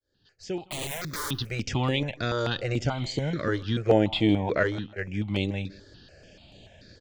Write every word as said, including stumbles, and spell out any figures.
So are you going to be touring uh, anytime soon, or are you going to? Are you? Are you mainly